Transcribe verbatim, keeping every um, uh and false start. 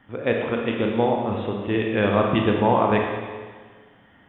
être également sauté rapidement avec